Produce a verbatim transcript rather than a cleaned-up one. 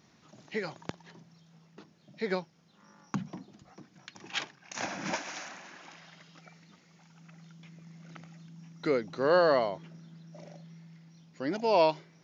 Here you go. Here you go. Good girl. Bring the ball.